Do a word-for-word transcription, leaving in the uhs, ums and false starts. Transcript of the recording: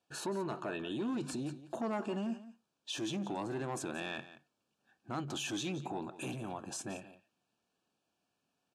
その中でね、唯一一個だけね、主人公忘れてますよね。なんと主人公のエレンはですね、